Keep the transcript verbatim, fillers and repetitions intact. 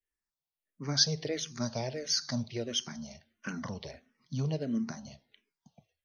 Va ser tres vegades campió d'Espanya en ruta i una de muntanya.